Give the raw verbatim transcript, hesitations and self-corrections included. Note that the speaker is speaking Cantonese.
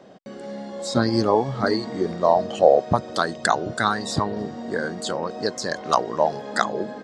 細佬喺元朗河北第九街收養左一隻流浪狗